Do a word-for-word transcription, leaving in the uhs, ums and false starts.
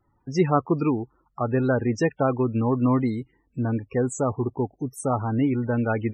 ಅರ್ಜಿ ಹಾಕಿದ್ರೂ ಅದೆಲ್ಲ ರಿಜೆಕ್ಟ್ ಆಗೋದ್ ನೋಡ್ ನೋಡಿ ನಂಗ್ ಕೆಲ್ಸ ಹುಡ್ಕೋಕ್ ಉತ್ಸಾಹನೇ ಇಲ್ದಂಗಾಗಿದೆ.